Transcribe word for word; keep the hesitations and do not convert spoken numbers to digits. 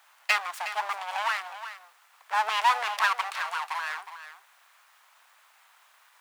อ่านหนังสือพิมพ์วันนี้หรือยังเรามาเรื่องเงินทองเป็นข่าวใหญ่กันแล้ว